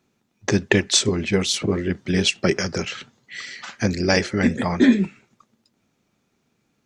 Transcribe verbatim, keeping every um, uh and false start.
The dead soldiers were replaced by others, and life went on.